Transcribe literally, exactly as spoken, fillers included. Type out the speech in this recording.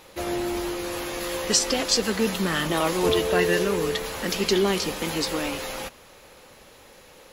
The steps of a good man are ordered by the Lord, and he delighteth in his way.